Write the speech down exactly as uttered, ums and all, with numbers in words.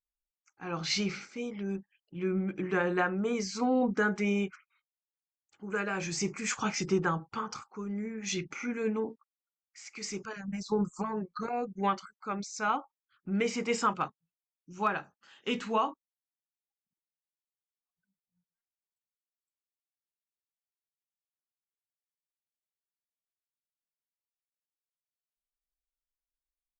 Alors j'ai fait le, le la, la maison d'un des, ouh là là, je sais plus, je crois que c'était d'un peintre connu, j'ai plus le nom. Est-ce que c'est pas la maison de Van Gogh ou un truc comme ça? Mais c'était sympa. Voilà. Et toi?